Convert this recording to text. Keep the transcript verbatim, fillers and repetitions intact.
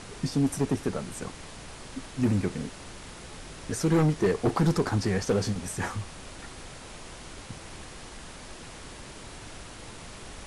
一緒に連れてきてたんですよ、郵便局に。でそれを見て送ると勘違いしたらしいんですよ。